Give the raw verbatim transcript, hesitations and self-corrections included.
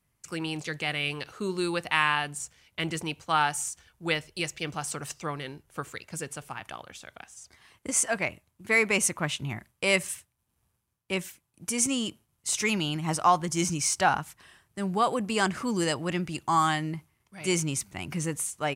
means you're getting Hulu with ads and Disney Plus with E S P N Plus sort of thrown in for free because it's a five dollar service. This okay, very basic question here. If if Disney streaming has all the Disney stuff, then what would be on Hulu that wouldn't be on right. Disney's thing? Because it's like